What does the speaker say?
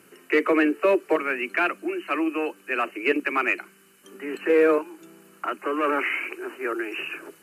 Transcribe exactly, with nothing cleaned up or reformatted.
que comenzó por dedicar un saludo de la siguiente manera. Deseo a todas las naciones